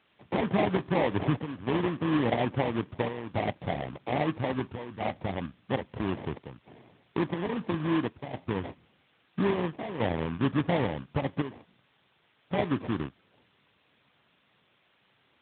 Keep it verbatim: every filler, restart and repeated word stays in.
All Target Pro, the system's waiting for you at i target pro dot com. i target pro dot com, not a peer system. It's a way for you to practice your firearm with your firearm. Practice target shooting.